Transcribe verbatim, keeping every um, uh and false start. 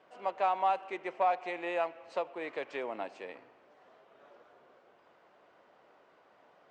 मकामात के दिफा के लिए हम सबको इकट्ठे होना चाहिए।